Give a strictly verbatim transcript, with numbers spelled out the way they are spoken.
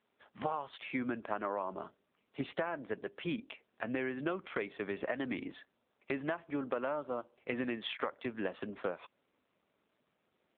Vast human panorama. He stands at the peak, and there is no trace of his enemies. His Nahjul Balagha is an instructive lesson for